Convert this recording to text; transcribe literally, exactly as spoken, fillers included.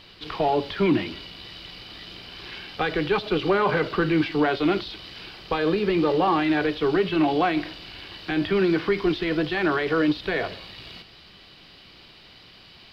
It's called tuning. I could just as well have produced resonance by leaving the line at its original length and tuning the frequency of the generator instead.